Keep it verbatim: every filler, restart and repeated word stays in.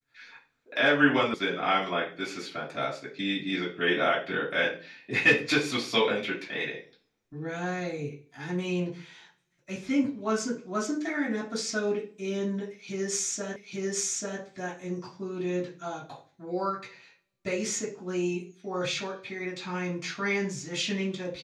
Everyone's in. I'm like, this is fantastic. He he's a great actor, and it just was so entertaining. Right. I mean, I think wasn't wasn't there an episode in his set his set that included uh Quark basically for a short period of time transitioning to